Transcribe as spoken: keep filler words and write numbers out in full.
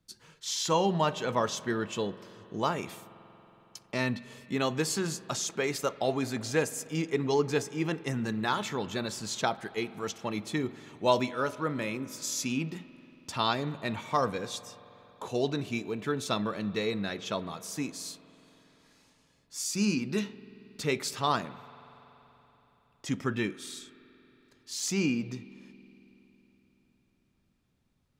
so much of our spiritual life. And, you know, this is a space that always exists and will exist even in the natural. Genesis chapter eight, verse twenty-two, while the earth remains, seed, time, and harvest, cold and heat, winter and summer, and day and night shall not cease. Seed takes time to produce. Seed